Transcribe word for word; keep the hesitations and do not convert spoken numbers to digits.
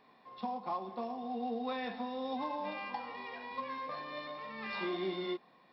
初九倒的风。